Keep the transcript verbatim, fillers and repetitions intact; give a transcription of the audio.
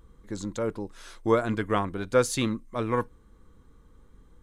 in total were underground, but it does seem a lot of